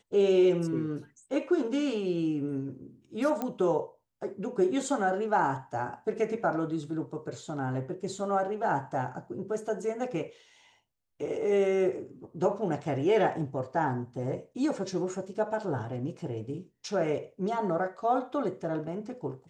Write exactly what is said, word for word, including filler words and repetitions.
E, Sì. mh, e quindi mh, io ho avuto, eh, dunque io sono arrivata, perché ti parlo di sviluppo personale? Perché sono arrivata a- in questa azienda che eh, dopo una carriera importante, io facevo fatica a parlare, mi credi? Cioè mi hanno raccolto letteralmente col